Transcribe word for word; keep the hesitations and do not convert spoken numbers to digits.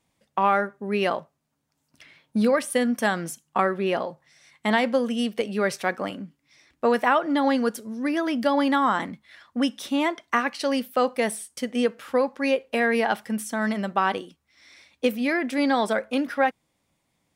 are real. Your symptoms are real. And I believe that you are struggling. But without knowing what's really going on, we can't actually focus to the appropriate area of concern in the body. If your adrenals are incorrect,